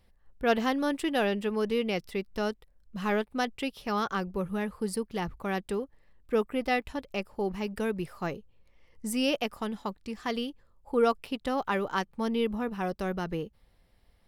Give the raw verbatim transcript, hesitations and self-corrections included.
প্ৰধানমন্ত্ৰী নৰেন্দ্ৰ মোদীৰ নেতৃত্বত ভাৰত মাতৃক সেৱা আগবঢ়োৱাৰ সুযোগ লাভ কৰাটো প্ৰকৃতাৰ্থত এক সৌভাগ্যৰ বিষয়, যিয়ে এখন শক্তিশালী, সুৰক্ষিত আৰু আত্মনিৰ্ভৰ ভাৰতৰ বাবে